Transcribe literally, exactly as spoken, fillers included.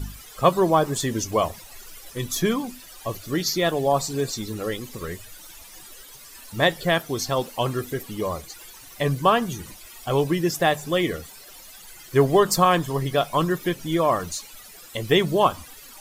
Cover wide receivers well. In two of three Seattle losses this season, they're eight and three, Metcalf was held under fifty yards. And mind you, I will read the stats later. There were times where he got under fifty yards, and they won.